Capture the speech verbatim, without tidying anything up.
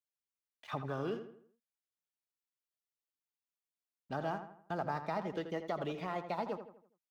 Hồng ngữ. Đó, đó, nó là ba cái thì tôi sẽ cho bà đi hai cái vô.